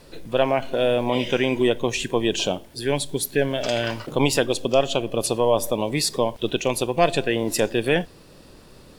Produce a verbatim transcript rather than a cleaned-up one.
w ramach monitoringu jakości powietrza. W związku z tym Komisja Gospodarcza wypracowała stanowisko dotyczące poparcia tej inicjatywy.